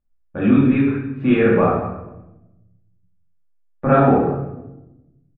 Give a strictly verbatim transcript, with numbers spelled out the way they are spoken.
Людвиг Фейербах. Пролог.